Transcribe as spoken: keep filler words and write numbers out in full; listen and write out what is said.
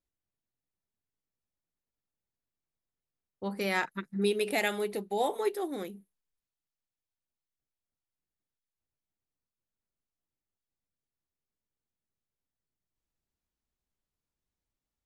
Porque a, a mímica era muito boa ou muito ruim?